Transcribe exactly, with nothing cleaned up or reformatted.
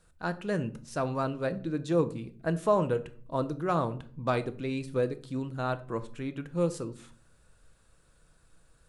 At length someone went to the jogi and found it on the ground by the place where the queen had prostrated herself.